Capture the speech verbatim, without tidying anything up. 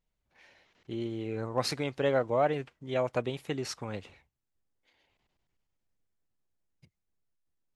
E eu consegui um emprego agora e, e ela tá bem feliz com ele.